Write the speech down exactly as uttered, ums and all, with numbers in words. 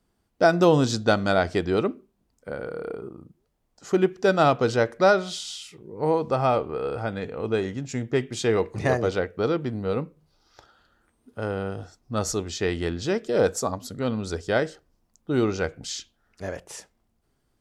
Ben de onu cidden merak ediyorum. Ee, Flip'te ne yapacaklar? O daha hani o da ilginç çünkü pek bir şey yok yani. Yapacakları bilmiyorum. Ee, nasıl bir şey gelecek? Evet, Samsung önümüzdeki ay duyuracakmış. Evet.